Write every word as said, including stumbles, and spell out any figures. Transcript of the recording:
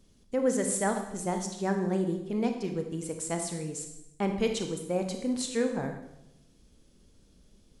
There was a self-possessed young lady connected with these accessories, and Pitcher was there to construe her.